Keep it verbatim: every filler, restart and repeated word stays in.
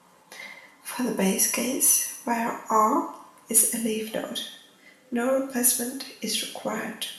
For the base case, where R is a leaf node, no replacement is required.